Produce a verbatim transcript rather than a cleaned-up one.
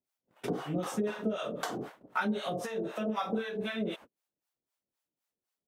नसेल तर आणि असेल तर मात्र या ठिकाणी